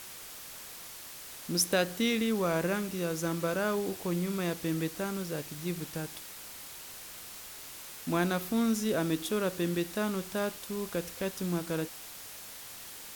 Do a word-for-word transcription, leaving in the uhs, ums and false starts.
Mstatili wa rangi ya zambarau uko nyuma ya pembe tano za kijivu tatu. Mwanafunzi amechora pembe tano tatu katikati mwa karatasi.